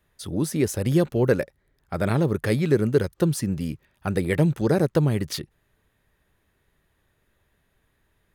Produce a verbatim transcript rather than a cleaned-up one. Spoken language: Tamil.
ஊசிய சரியா போடல, அதனால அவர் கையில இருந்து ரத்தம் சிந்தி அந்த இடம் பூரா ரத்தமாயிடுச்சு.